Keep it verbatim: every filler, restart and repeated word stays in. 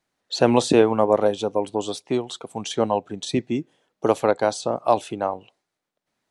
Sembla ser una barreja dels dos estils que funciona al principi però fracassa al final.